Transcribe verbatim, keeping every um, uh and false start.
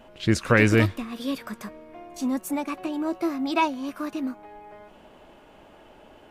She's crazy.